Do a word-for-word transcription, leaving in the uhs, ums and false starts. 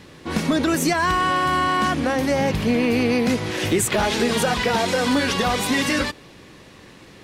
Мы друзья навеки, и с каждым закатом мы ждем с нетерпением.